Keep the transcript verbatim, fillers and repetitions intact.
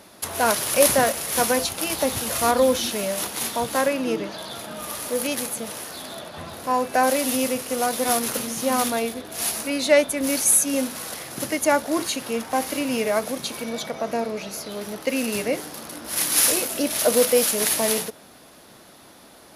Так, это кабачки такие хорошие. Полторы лиры. Вы видите? Полторы лиры килограмм, друзья мои. Приезжайте в Мерсин. Вот эти огурчики по три лиры. Огурчики немножко подороже сегодня. три лиры. И, и вот эти вот помидоры.